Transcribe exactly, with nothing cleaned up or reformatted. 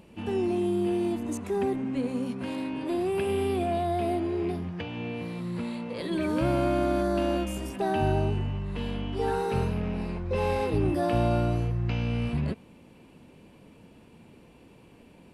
Believe this could be the end. It looks as though you're letting go.